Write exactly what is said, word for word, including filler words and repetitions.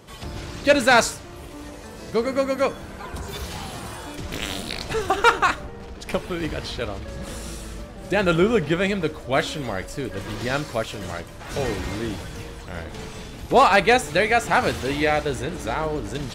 Get his ass. Go, go, go, go, go. Just completely got shit on. Damn, the Lulu giving him the question mark too. The D M question mark. Holy. Alright. Well, I guess there you guys have it. The, uh, the Xin Zhao, Xin